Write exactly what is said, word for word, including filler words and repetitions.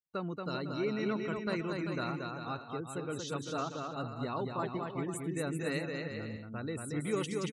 ಸುತ್ತಮುತ್ತ ಏನೇನೋ ಕಟ್ತಾ ಇರೋದ್ರಿಂದ ಆ ಕೆಲಸಗಳ ಶಬ್ದ ಅದ್ಯಾವ ಪಾಟಿ ಕೇಳಿಸ್ತಿದೆ ಅಂದ್ರೆ ತಲೆ ಸಿಡಿಯೋಷ್ಟು